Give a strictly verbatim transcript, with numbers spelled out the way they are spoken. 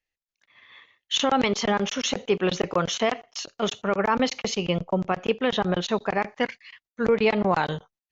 Solament seran susceptibles de concerts els programes que siguin compatibles amb el seu caràcter plurianual.